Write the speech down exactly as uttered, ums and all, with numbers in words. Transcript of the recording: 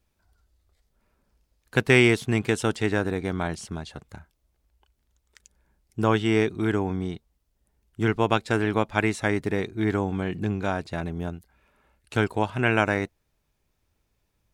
그때 예수님께서 제자들에게 말씀하셨다. 너희의 의로움이 율법학자들과 바리사이들의 의로움을 능가하지 않으면 결코 하늘나라에